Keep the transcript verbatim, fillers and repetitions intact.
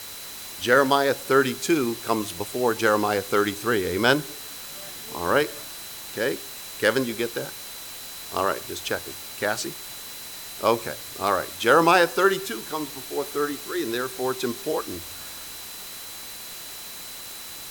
Jeremiah thirty-two comes before Jeremiah thirty-three. Amen? All right. Okay. Kevin, you get that? All right, just checking. Cassie? Okay. All right. Jeremiah thirty-two comes before thirty-three, and therefore it's important.